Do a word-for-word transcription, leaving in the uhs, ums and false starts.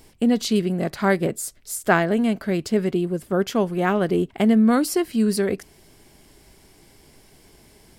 in achieving their targets, styling and creativity with virtual reality and immersive user experience.